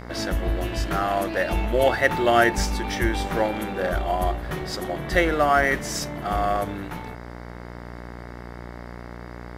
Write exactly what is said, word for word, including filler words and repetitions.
several ones now. There are more headlights to choose from. There are some more taillights. Um,